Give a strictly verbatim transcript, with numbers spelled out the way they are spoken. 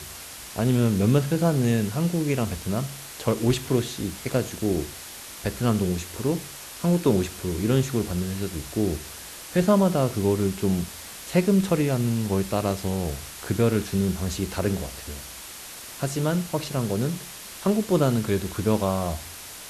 아니면 몇몇 회사는 한국이랑 베트남 절 오십 퍼센트씩 해가지고 베트남 돈 오십 퍼센트, 한국 돈 오십 퍼센트 이런 식으로 받는 회사도 있고, 회사마다 그거를 좀 세금 처리하는 거에 따라서 급여를 주는 방식이 다른 것 같아요. 하지만 확실한 거는 한국보다는 그래도 급여가